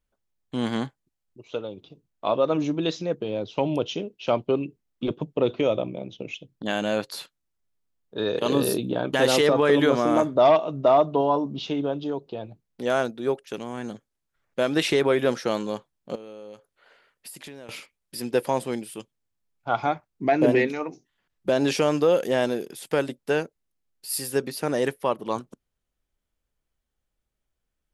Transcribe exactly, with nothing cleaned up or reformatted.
Hı hı. Bu seneki. Abi adam jübilesini yapıyor yani. Son maçı şampiyon yapıp bırakıyor adam yani sonuçta. Yani evet. Ee, Yalnız Yani ben penaltı şeye bayılıyorum ha. attırılmasından daha daha doğal bir şey bence yok yani. Yani yok canım, aynen. Ben de şeye bayılıyorum şu anda. Ee, Skriniar. Bizim defans oyuncusu. Aha, ben de Ben beğeniyorum. ben de şu anda yani Süper Lig'de sizde bir tane herif vardı lan.